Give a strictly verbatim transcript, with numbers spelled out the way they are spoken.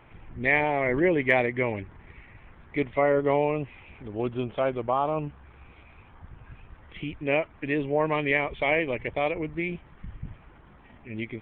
Now I really got it going. Good fire going. The wood's inside the bottom. It's heating up. It is warm on the outside like I thought it would be. And you can